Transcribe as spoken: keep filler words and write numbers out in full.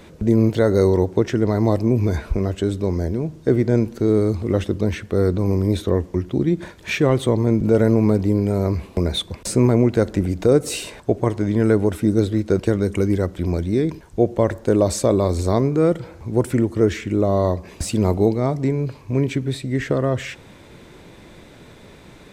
din întreaga Europa, cele mai mari nume în acest domeniu. Evident, îl așteptăm și pe domnul ministru al culturii și alți oameni de renume din UNESCO. Sunt mai multe activități, o parte din ele vor fi găzduite chiar de clădirea primăriei, o parte la sala Zander, vor fi lucrări și la sinagoga din municipiul Sighișoara.